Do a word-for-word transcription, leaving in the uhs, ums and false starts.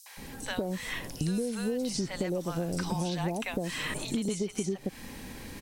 neveu du célèbre Grand Jacques. Il est décédé